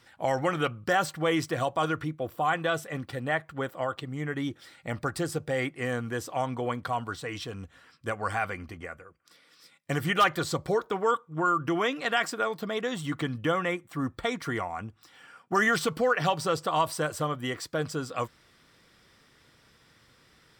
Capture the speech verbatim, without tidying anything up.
or one of the best ways to help other people find us and connect with our community and participate in this ongoing conversation that we're having together. And if you'd like to support the work we're doing at Accidental Tomatoes, you can donate through Patreon, where your support helps us to offset some of the expenses of